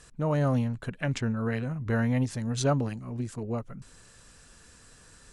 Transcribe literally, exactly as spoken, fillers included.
No alien could enter Nareda bearing anything resembling a lethal weapon.